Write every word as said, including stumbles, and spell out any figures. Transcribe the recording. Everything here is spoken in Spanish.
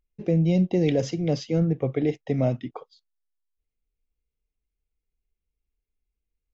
dependiente de la asignación de papeles temáticos.